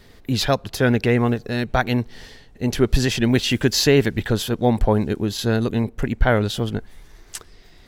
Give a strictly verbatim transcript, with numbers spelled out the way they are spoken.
he's helped to turn the game on it uh, back in into a position in which you could save it, because at one point it was uh, looking pretty perilous, wasn't it?